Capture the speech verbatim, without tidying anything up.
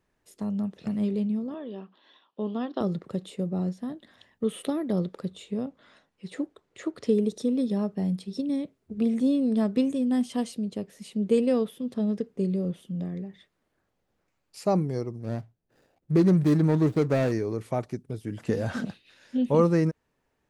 Hindistan'dan falan evleniyorlar ya. Onlar da alıp kaçıyor bazen. Ruslar da alıp kaçıyor. Ya çok çok tehlikeli ya bence. Yine bildiğin ya bildiğinden şaşmayacaksın. Şimdi deli olsun tanıdık deli olsun derler. Sanmıyorum ya. Benim delim olursa daha iyi olur. Fark etmez ülke ya. Orada yine